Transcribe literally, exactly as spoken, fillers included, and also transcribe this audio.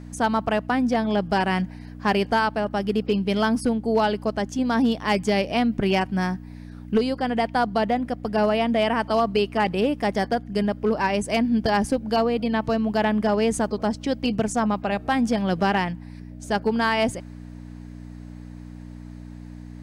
Sama perpanjang Lebaran, harita apel pagi dipimpin langsung ku Wali Kota Cimahi Ajay M. Priyatna. Luyu kana data Badan Kepegawaian Daerah atawa B K D kacatet genep puluh A S N henteu asup gawe dina poe munggaran gawe satu tas cuti bersama perpanjang Lebaran. Sakumna A S N